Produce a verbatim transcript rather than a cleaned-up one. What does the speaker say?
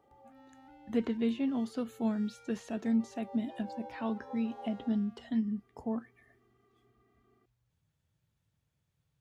The division also forms the southern segment of the Calgary-Edmonton corridor.